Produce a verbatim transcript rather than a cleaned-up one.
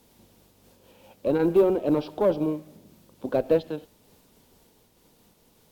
εναντίον ενός κόσμου που κατέστρεφε